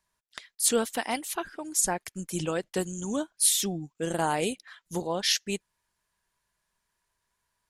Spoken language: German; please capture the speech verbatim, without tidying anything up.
Zur Vereinfachung sagten die Leute nur "Su Rai", woraus später